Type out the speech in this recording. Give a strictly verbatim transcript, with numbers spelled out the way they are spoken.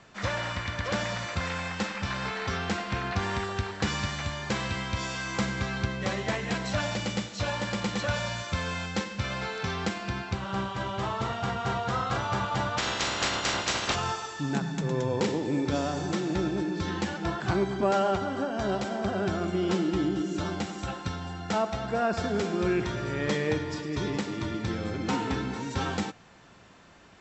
강바람이 앞가슴을 헤치면